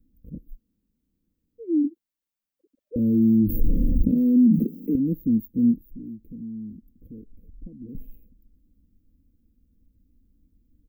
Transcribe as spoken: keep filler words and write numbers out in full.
save, and in this instance we can click publish.